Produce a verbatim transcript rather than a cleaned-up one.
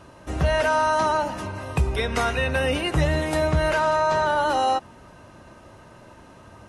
मेरा के माने नहीं दिल मेरा।